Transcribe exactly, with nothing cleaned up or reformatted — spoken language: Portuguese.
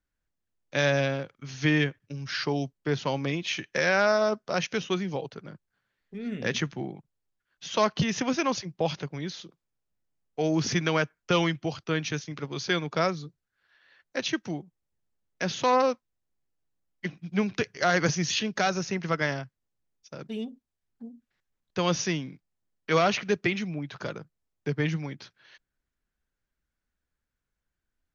é, ver um show pessoalmente é a- as pessoas em volta, né? É Hum, tipo. Só que se você não se importa com isso, ou se não é tão importante assim pra você, no caso, é tipo, é só. Não tem, ah, assim, assistir em casa sempre vai ganhar, sabe? sim. Então, assim, eu acho que depende muito, cara. Depende muito.